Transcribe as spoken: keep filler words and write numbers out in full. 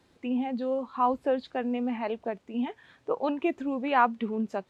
हैं जो house search करने में हेल्प करती हैं, तो उनके थ्रू भी आप ढूंढ सकते हैं।